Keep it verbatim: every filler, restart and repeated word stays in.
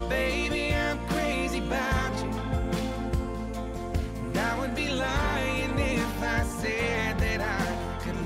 Baby, I'm crazy about you, and I would be lying if I said that I